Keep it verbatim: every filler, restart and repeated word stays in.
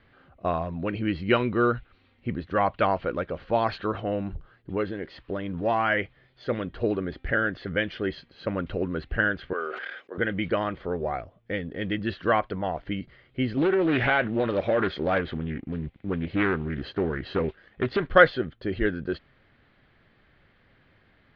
Um, when he was younger, he was dropped off at like a foster home. It wasn't explained why. Someone told him his parents, eventually someone told him his parents were, were going to be gone for a while. And, and they just dropped him off. He he's literally had one of the hardest lives when you when when you hear and read his story. So it's impressive to hear that this